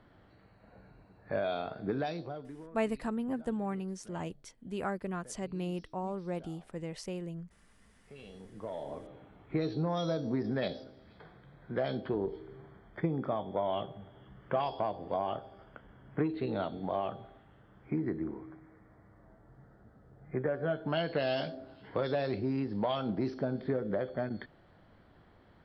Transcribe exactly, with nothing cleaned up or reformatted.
By the coming of the morning's light, the Argonauts had made all ready for their sailing. God, he has no other business than to think of God, talk of God, preaching of God. He is a devotee. It does not matter whether he is born this country or that country.